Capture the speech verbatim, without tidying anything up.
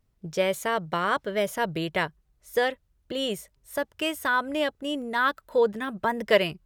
जैसा बाप वैसा बेटा। सर, प्लीज़ सबके सामने अपनी नाक खोदना बंद करें।